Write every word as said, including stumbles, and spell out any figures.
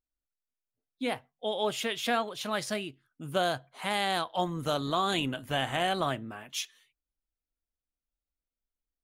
Yeah, or, or sh shall shall I say the hair on the line, the hairline match?